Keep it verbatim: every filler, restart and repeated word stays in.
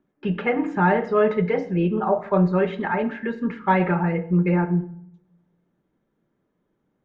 Die Kennzahl sollte deswegen auch von solchen Einflüssen freigehalten werden.